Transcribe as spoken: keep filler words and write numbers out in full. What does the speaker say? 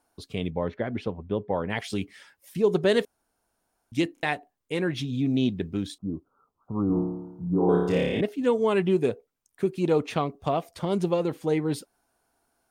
those candy bars, grab yourself a Built Bar, and actually feel the benefit. Get that energy you need to boost you through your day. And if you don't want to do the cookie dough chunk puff, tons of other flavors